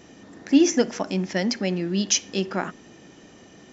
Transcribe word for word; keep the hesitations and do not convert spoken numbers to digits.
Please look for Infant when you reach ACRA.